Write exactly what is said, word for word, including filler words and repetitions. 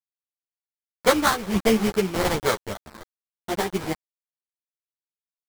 Sometimes we think we can manage ourselves. But I can